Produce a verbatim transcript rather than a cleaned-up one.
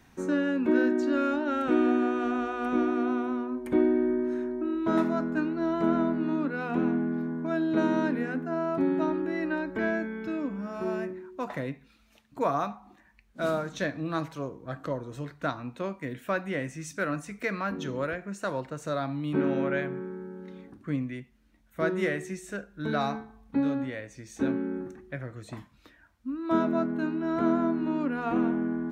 真的假？Ma volte innamora quell'aria da bambina che tu hai. Ok, qua uh, c'è un altro accordo soltanto, che è il Fa diesis, però anziché maggiore questa volta sarà minore. Quindi Fa diesis, La, Do diesis, e fa così. Ma volte innamora